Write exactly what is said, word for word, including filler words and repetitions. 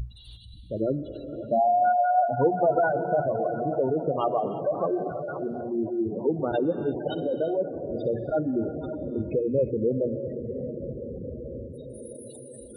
تمام؟ فهم بقى اتفقوا امريكا وروسيا مع بعض اتفقوا ان هم هيحموا الكلام دوت مش هيخلوا الكائنات اللي هم